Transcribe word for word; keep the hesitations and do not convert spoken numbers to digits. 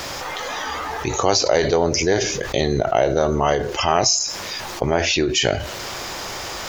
because I don't live in either my past or my future.